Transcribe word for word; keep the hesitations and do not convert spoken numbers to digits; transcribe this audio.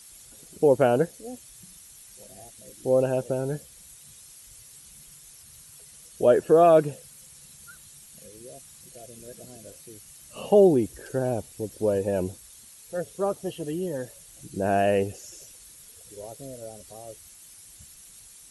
Four pounder. Yeah. Four and a half pounder. White frog. There we go. We got him right behind us too. Holy crap, let's weigh him. First frogfish of the year. Nice. You walking it around the pause?